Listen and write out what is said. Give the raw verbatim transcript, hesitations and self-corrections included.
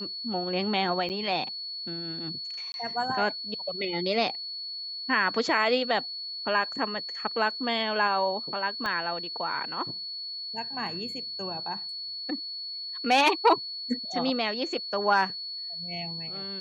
มงเลี้ยงแมวไว้นี่แหละ อืม แอปอะไรก็อยู่กับแมวนี่แหละ หาผู้ชายที่แบบเขารักทำเขารักแมวเราเขารักหมาเราดีกว่าเนาะ รักหมายี่สิบตัวปะ แมว ฉันมีแมวยี่สิบตัว แมวแม อื ว ม